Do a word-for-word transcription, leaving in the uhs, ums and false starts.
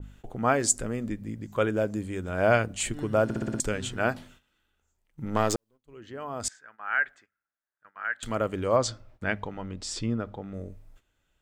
um pouco mais também de, de, de qualidade de vida. É dificuldade bastante, né? Mas a odontologia é uma, é uma arte, é uma arte maravilhosa, né? Como a medicina, como